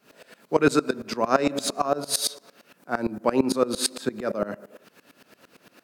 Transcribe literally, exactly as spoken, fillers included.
What is it that drives us and binds us together?